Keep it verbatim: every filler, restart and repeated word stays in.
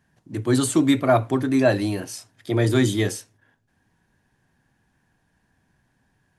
Depois eu subi para Porto de Galinhas. Fiquei mais dois dias.